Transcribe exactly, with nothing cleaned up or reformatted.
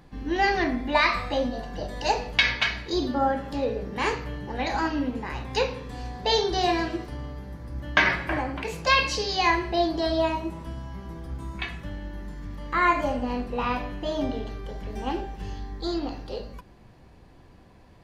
നമ്മൾ black paint എടുത്തിട്ട് ഈ ബോട്ടിൽ നമ്മൾ ഒന്നായിട്ട് പെയിന്റ് ചെയ്യണം. നമുക്ക് സ്റ്റാർട്ട് ചെയ്യാം പെയിന്റ് ചെയ്യാൻ. ആദ്യം ഞാൻ ബ്ലാക്ക് പെയിന്റ് എടുത്തിട്ട് എന്നിട്ട്